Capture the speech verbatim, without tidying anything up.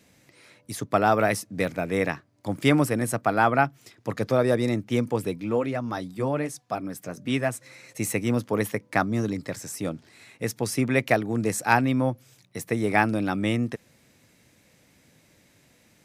y su palabra es verdadera. Confiemos en esa palabra porque todavía vienen tiempos de gloria mayores para nuestras vidas si seguimos por este camino de la intercesión. Es posible que algún desánimo esté llegando en la mente.